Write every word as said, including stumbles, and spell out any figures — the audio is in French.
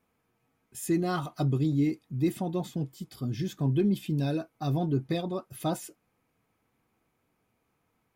Sénart a brillé, défendant son titre jusqu'en demi-finale avant de perdre face.